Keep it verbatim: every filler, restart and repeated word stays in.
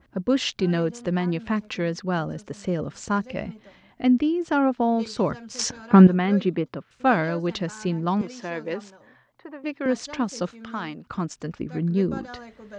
A bush denotes the manufacture as well as the sale of sake, and these are of all sorts, from the manji bit of fir, which has seen long service, to the vigorous truss of pine constantly renewed.